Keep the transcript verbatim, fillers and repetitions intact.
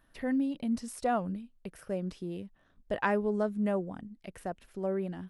"Turn me into stone," exclaimed he, "but I will love no one except Florina."